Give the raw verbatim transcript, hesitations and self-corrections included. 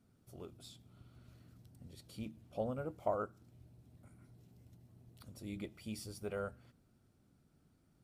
loose. And just keep pulling it apart until you get pieces that are